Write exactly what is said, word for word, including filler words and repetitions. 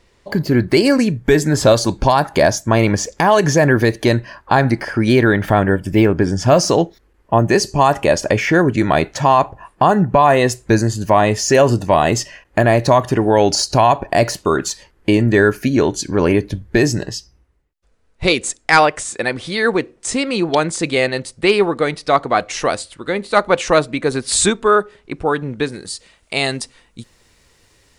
Welcome to the Daily Business Hustle podcast. My name is Alexander Vitkin. I'm the creator and founder of the Daily Business Hustle. On this podcast, I share with you my top unbiased business advice, sales advice, and I talk to the world's top experts in their fields related to business. Hey, it's Alex, and I'm here with Timmy once again, and today we're going to talk about trust. We're going to talk about trust because it's super important in business, and